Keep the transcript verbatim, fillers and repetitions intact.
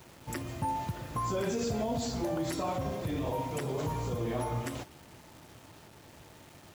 So is this mosque where we start in October, so we have